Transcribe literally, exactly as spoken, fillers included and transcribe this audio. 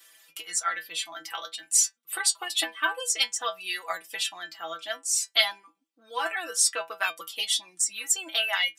is artificial intelligence. First question, how does Intel view artificial intelligence, and what are the scope of applications using A I